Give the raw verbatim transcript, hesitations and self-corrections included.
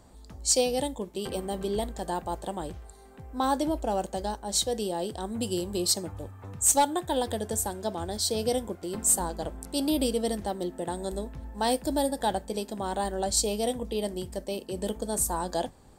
ശേഖരൻകുട്ടി എന്ന വില്ലൻ കഥാപാത്രമായി. മാധ്യമപ്രവർത്തക അശ്വതിയായി അംബികയും വേഷമിട്ടു. സ്വർണ്ണക്കള്ളക്കടത്ത് സംഘമാണ് ശേഖരൻകുട്ടിയും സാഗറും. പിന്നീട് ഇരുവരും തമ്മിൽ പിണങ്ങുന്നു. മയക്കുമരുന്ന് കടത്തിലേക്ക് മാറാനുള്ള ശേഖരൻകുട്ടിയുടെ നീക്കത്തെ എതിർക്കുന്ന സാഗർ